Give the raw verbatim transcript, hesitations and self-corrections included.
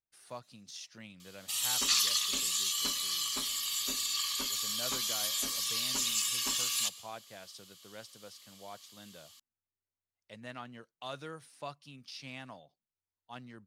fucking stream that I have to guess that they did for free with another guy abandoning his personal podcast so that the rest of us can watch Linda. And then on your other fucking channel, on your